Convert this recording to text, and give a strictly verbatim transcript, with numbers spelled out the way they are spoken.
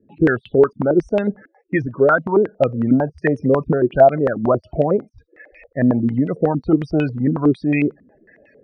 care of sports medicine. He's a graduate of the United States Military Academy at West Point and the Uniformed Services University